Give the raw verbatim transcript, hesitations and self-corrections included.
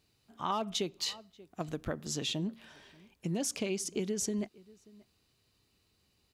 object of the preposition. In this case, it is an